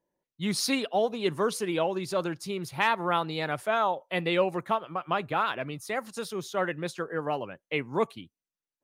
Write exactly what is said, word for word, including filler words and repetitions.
you see all the adversity all these other teams have around the N F L, and they overcome it. My, my God, I mean, San Francisco started Mister Irrelevant, a rookie,